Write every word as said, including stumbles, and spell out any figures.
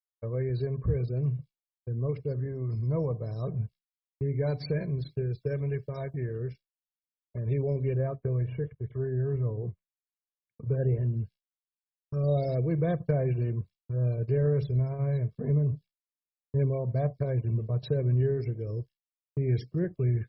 is in prison that most of you know about. He got sentenced to seventy-five years, and he won't get out till he's sixty-three years old. But in uh, we baptized him, uh, Darius and I and Freeman, him all baptized him about seven years ago. He is strictly